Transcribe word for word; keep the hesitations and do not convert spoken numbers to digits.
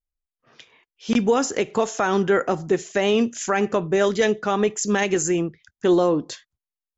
He was a co-founder of the famed Franco-Belgian comics magazine "Pilote".